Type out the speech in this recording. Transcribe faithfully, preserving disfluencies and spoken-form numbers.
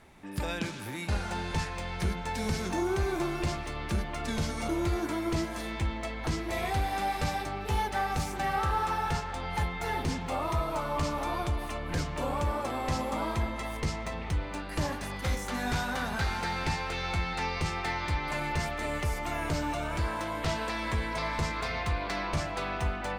Ta любви.